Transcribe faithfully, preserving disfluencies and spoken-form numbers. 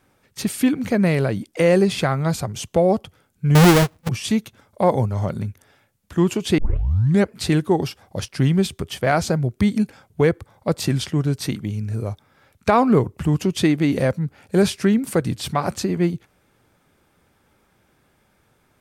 til filmkanaler i alle genrer som sport, nyheder, musik og underholdning. Pluto T V nemt tilgås og streames på tværs af mobil, web og tilsluttede tv-enheder. Download Pluto T V-appen eller stream for dit smart-tv